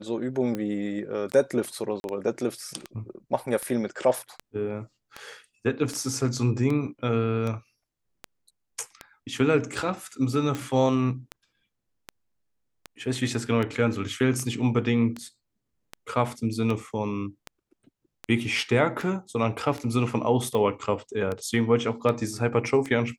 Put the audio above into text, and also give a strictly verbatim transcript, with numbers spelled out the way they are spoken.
so Übungen wie äh, Deadlifts oder so, weil Deadlifts äh, machen ja viel mit Kraft. Äh, Deadlifts ist halt so ein Ding, äh, ich will halt Kraft im Sinne von, ich weiß nicht, wie ich das genau erklären soll. Ich will jetzt nicht unbedingt Kraft im Sinne von wirklich Stärke, sondern Kraft im Sinne von Ausdauerkraft eher. Deswegen wollte ich auch gerade dieses Hypertrophy ans-